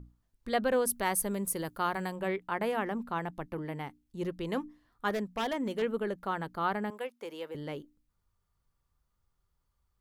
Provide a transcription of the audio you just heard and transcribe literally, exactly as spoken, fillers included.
பிளெபரோஸ்பாஸமின் சில காரணங்கள் அடையாளம் காணப்பட்டுள்ளன, இருப்பினும் அதன் பல நிகழ்வுகளுக்கான காரணங்கள் தெரியவில்லை.